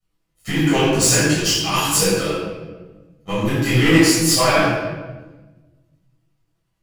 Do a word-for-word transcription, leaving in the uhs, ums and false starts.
Viel Percentage, achtzehnter Und mit die wenigsten Zweier.